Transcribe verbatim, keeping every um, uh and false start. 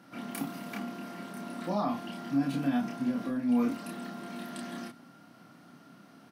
Wow, imagine that. We got burning wood.